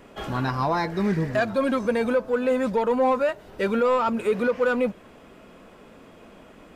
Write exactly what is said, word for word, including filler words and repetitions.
মানে হাওয়া একদমই ঢুকবে একদমই ঢুকবে না। এগুলো পরলে হেভি গরমও হবে, এগুলো আপনি এগুলো পরে আপনি